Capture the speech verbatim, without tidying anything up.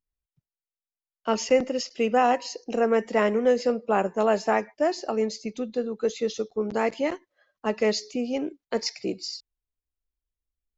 Els centres privats remetran un exemplar de les actes a l'Institut d'Educació Secundària a què estiguin adscrits.